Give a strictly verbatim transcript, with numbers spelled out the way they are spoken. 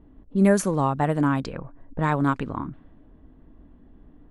He knows the law better than I do, but I will not be long.